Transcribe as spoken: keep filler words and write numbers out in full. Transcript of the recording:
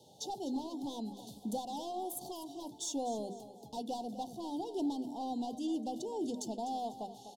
شب ما هم دراز خواهد شد، اگر به خانه من آمدی به جای چراغ